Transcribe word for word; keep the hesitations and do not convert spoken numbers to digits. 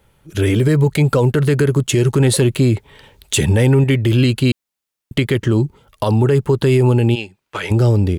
Railway booking counter దగ్గరకు చేరుకునేసరికి చెన్నై నుండి ఢిల్లీకి టిక్కెట్లు అమ్ముడైపోతాయేమోనని భయంగా ఉంది.